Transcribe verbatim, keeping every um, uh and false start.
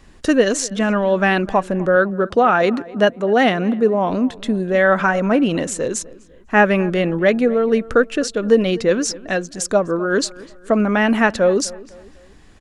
To this, General Van Poffenburgh replied that the land belonged to their High Mightinesses, having been regularly purchased of the natives, as discoverers, from the Manhattoes,